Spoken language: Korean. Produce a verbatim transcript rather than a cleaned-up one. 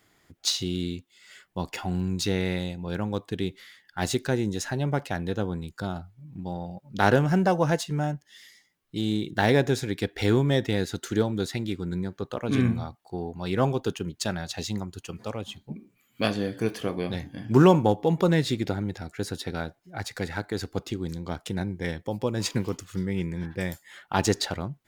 치 뭐 경제 뭐 이런 것들이 아직까지 인제 사 년밖에 안 되다 보니까 뭐 나름 한다고 하지만 이 나이가 들수록 이렇게 배움에 대해서 두려움도 생기고 능력도 떨어지는 것 음. 같고 뭐 이런 것도 좀 있잖아요. 자신감도 좀 떨어지고. 맞아요. 그렇더라고요. 네. 예. 물론 뭐 뻔뻔해지기도 합니다. 그래서 제가 아직까지 학교에서 버티고 있는 것 같긴 한데 뻔뻔해지는 것도 분명히 있는데 아재처럼.